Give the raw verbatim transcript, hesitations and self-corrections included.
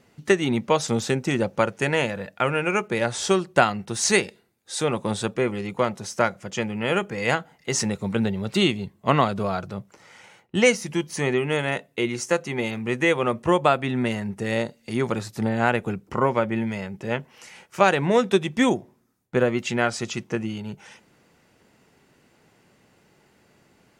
I cittadini possono sentire di appartenere all'Unione Europea soltanto se sono consapevoli di quanto sta facendo l'Unione Europea e se ne comprendono i motivi, o no Edoardo? Le istituzioni dell'Unione e gli Stati membri devono probabilmente, e io vorrei sottolineare quel probabilmente, fare molto di più per avvicinarsi ai cittadini.